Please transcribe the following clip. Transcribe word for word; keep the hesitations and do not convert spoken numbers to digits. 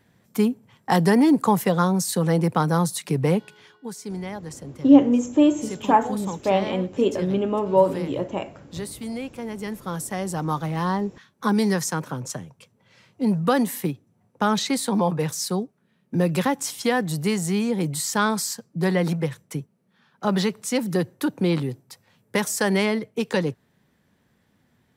T a donné une conférence sur l'indépendance du Québec au séminaire de Sainte-Thérèse. He had misplaced his trust in his friend and played a minimal role in the attack. Je suis née canadienne-française à Montréal en mille neuf cent trente-cinq. Une bonne fée, penchée sur mon berceau, me gratifia du désir et du sens de la liberté, objectif de toutes mes luttes, personnelles et collectives.